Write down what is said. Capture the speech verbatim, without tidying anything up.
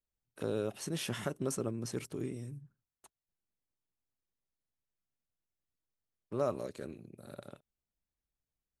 آه، حسين الشحات مثلا مسيرته ايه يعني؟ لا لا كان